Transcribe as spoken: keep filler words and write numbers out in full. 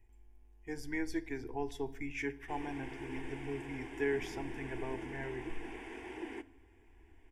His music is also featured prominently in the movie There's Something About Mary.